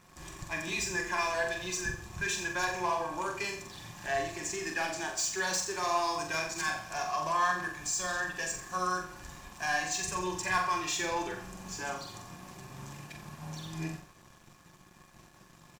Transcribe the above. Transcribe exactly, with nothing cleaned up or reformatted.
I'm using the collar. I've been using it, pushing the button while we're working. Uh, you can see the dog's not stressed at all. The dog's not uh, alarmed or concerned. It doesn't hurt. Uh, it's just a little tap on the shoulder. So.